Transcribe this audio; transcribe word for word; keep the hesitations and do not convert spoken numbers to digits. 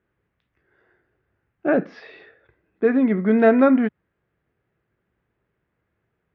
Evet. Dediğim gibi gündemden düş